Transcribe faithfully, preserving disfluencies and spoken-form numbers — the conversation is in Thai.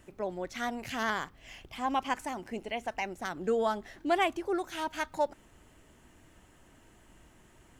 โปรโมชั่นค่ะถ้ามาพักสามคืนจะได้สแตมป์สามดวงเมื่อไหร่ที่คุณลูกค้าพักครบ